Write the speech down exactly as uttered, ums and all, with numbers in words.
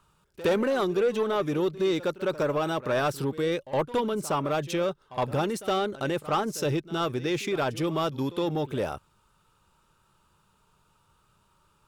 તેમણે અંગ્રેજોના વિરોધને એકત્ર કરવાના પ્રયાસ રૂપે ઓટ્ટોમન સામ્રાજ્ય, અફઘાનિસ્તાન અને ફ્રાન્સ સહિતના વિદેશી રાજ્યોમાં દૂતો મોકલ્યા.